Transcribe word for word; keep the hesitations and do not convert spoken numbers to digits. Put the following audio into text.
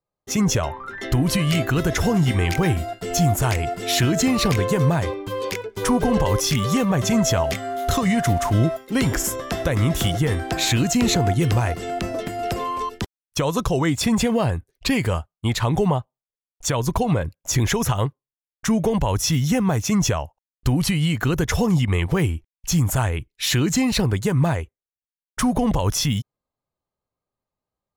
金角独具一格的创意美味，尽在舌尖上的燕麦。珠光宝气燕麦煎饺，特约主厨 Links 带您体验舌尖上的燕麦。饺子口味千千万，这个你尝过吗？饺子控们请收藏。珠光宝气燕麦煎饺，独具一格的创意美味，尽在舌尖上的燕麦。珠光宝气。